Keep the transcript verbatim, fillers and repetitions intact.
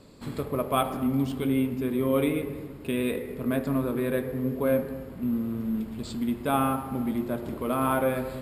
tutta quella parte di muscoli interiori che permettono di avere comunque mh, flessibilità, mobilità articolare.